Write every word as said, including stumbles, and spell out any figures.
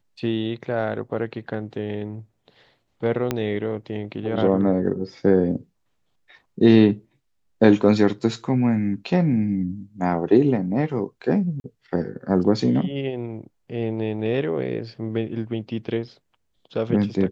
Sí, claro, para que canten Perro Negro, tienen que Perro llevarlo. Negro, sí. Y el concierto es como en, ¿qué? En abril, enero, ¿qué? Fe- algo así, ¿no? Sí, en, en enero es en ve- el veintitrés. Esa fecha está.